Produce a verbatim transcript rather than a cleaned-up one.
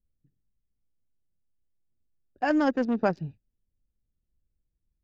Ah, no, este es muy fácil.